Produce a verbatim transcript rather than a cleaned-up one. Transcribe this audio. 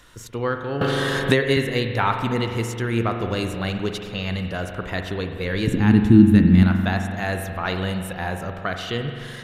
historical. There is a documented history about the ways language can and does perpetuate various attitudes that manifest as violence, as oppression.